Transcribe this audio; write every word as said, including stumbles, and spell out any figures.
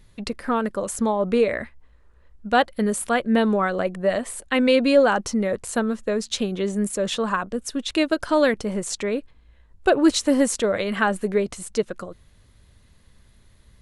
to chronicle small beer. But in a slight memoir like this, I may be allowed to note some of those changes in social habits which give a color to history, but which the historian has the greatest difficulty